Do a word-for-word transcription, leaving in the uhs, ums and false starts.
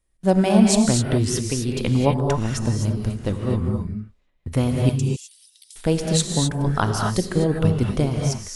The man sprang to his feet and walked towards the length of the room. Then he faced the scornful eyes of the girl by the desk.